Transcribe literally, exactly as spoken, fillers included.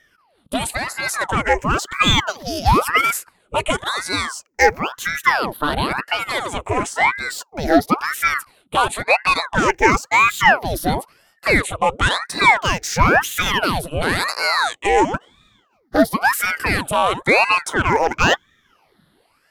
This person is supported for Scramble Heroes. Recognizes every Tuesday and Friday on the Pandas, of course, Santos. We host editions. Guys from the Middle Podcast also listens. Guys from the Big Tailgate Show, Saturdays at nine a m Hosting us in Prime Time, then on Twitter on